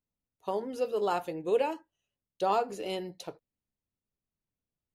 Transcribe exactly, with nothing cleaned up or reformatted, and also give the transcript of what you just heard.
Poems of the Laughing Buddha, Dogs in Tokyo.